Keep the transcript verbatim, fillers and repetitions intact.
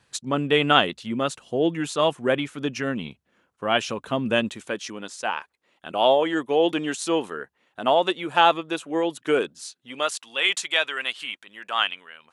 Next Monday night you must hold yourself ready for the journey, for I shall come then to fetch you in a sack, and all your gold and your silver, and all that you have of this world's goods, you must lay together in a heap in your dining room.